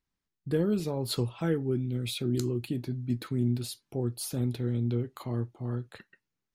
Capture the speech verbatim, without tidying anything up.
There is also Highwood Nursery located between the sports centre and the car park.